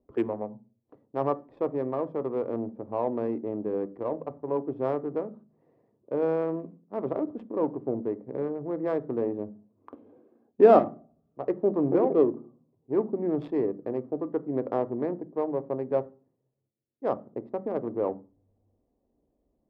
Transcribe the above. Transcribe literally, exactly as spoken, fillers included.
Prima, man. Nou had Xavier Maus hadden we een verhaal mee in de krant afgelopen zaterdag. Uh, hij was uitgesproken, vond ik. Uh, hoe heb jij het gelezen? Ja. Maar ik vond hem wel ook heel genuanceerd. En ik vond ook dat hij met argumenten kwam waarvan ik dacht, ja, ik snap je eigenlijk wel.